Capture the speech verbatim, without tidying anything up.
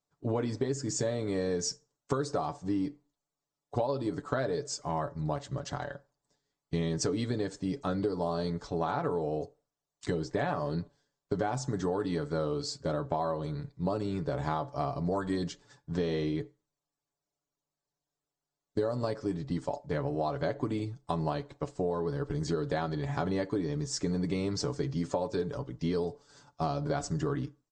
What he's basically saying is, first off, the quality of the credits are much, much higher. And so even if the underlying collateral goes down, the vast majority of those that are borrowing money, that have uh, a mortgage, they, they're unlikely to default. They have a lot of equity, unlike before when they were putting zero down, they didn't have any equity, they didn't have skin in the game. So if they defaulted, no big deal. Uh, the vast majority